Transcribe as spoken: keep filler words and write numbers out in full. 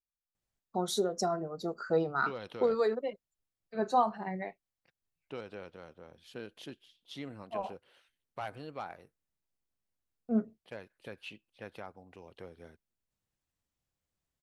同事的交流就可以吗？对对我我有点这个状态给。对对对对，是是，基本上就哦，是百分之百嗯。在在居在家工作。对对。